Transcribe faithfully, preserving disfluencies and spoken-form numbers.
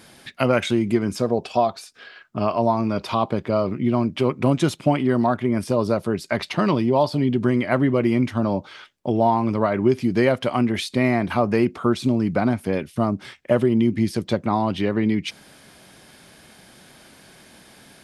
I've actually given several talks uh, along the topic of you don't don't just point your marketing and sales efforts externally. You also need to bring everybody internal along the ride with you. They have to understand how they personally benefit from every new piece of technology, every new ch-